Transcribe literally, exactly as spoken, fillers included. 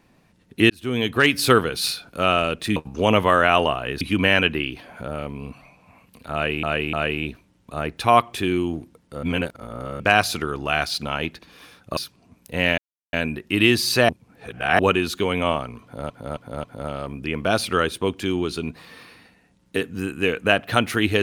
is doing a great service uh, to one of our allies, humanity. Um, I, I, I, I talked to an uh, ambassador last night, uh, and, and it is sad what is going on. Uh, uh, um, the ambassador I spoke to was in it, the, the, that country has